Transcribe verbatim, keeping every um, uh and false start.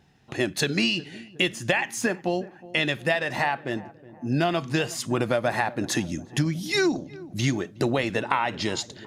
him. To me, it's that simple. And if that had happened, none of this would have ever happened to you. Do you view it the way that I just